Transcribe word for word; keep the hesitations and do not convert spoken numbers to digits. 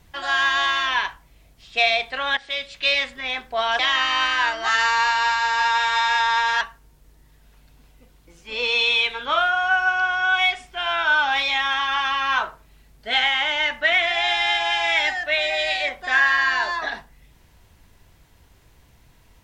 Ще трошечки з ним погуляла. Зі мною стояв, тебе питав.